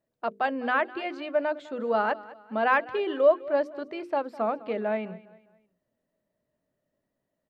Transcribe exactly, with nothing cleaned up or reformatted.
अपन नाट्य जीवनक शुरुआत मराठी लोक प्रस्तुति सबसँ केलनि।